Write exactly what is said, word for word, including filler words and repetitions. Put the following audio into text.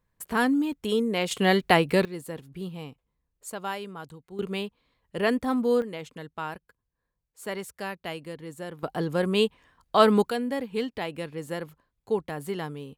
راجستھان میں تین national tiger reserve بھی ہیں سوائی مادھوپور میں Ranthambore national park, Sariska tiger reserve Alwar میں اور مکندر ہل ٹائیگر ریزرو کوٹا ضلع میں۔